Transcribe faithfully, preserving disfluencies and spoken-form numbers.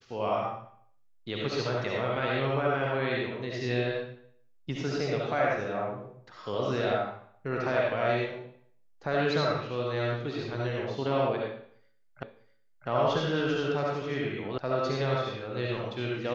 我也不喜欢点外卖，因为外卖会有那些一次性的筷子呀、盒子呀，就是他也不爱用。他就像你说的那样，就不喜欢那种塑料味。然后甚至是他出去旅游的，他都尽量选择那种就是比较